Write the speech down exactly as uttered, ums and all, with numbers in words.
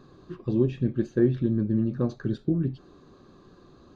озвученный представителями Доминиканской Республики.